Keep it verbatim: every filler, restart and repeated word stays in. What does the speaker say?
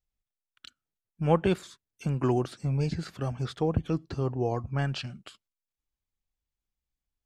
Motifs includes images from historical Third Ward mansions.